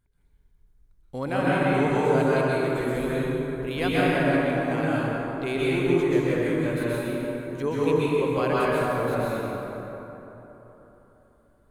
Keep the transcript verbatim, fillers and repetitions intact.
ਉਨ੍ਹਾਂ ਨੇ ਦੋ ਹਜ਼ਾਰ ਇੱਕੀ ਵਿੱਚ ਫਿਲਮ ਪ੍ਰਿਆ ਮੈਡਮ ਨਿਊ ਨਾਲ ਤੇਲਗੂ ਵਿੱਚ ਡੈਬਿਊ ਕੀਤਾ ਸੀ, ਜੋ ਕਿ ਇੱਕ ਵਪਾਰਕ ਸਫਲਤਾ ਸੀ।